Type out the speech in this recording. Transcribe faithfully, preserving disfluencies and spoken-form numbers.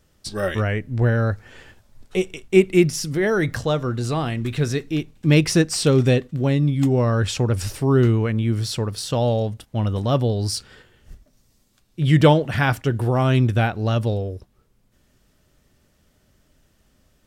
right? Right, where it, it it's very clever design because it, it makes it so that when you are sort of through and you've sort of solved one of the levels, you don't have to grind that level